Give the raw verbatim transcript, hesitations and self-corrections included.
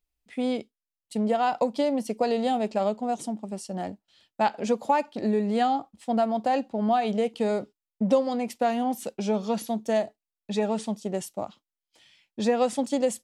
Puis, tu me diras, OK, mais c'est quoi le lien avec la reconversion professionnelle ? Bah, je crois que le lien fondamental pour moi, il est que dans mon expérience, je ressentais, j'ai ressenti l'espoir. J'ai ressenti l'espoir